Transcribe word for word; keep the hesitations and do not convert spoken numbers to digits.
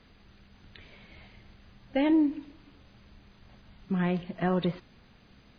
Then my eldest